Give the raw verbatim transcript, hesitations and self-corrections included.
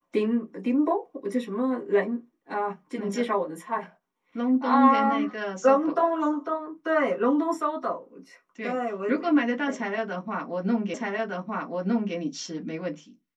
丁丁波，我叫什么人啊？就你介绍我的菜。隆冬的那个隆冬，隆冬对，隆冬搜斗。对，如果买得到材料的话，我弄给材料的话，我弄给你吃，没问题。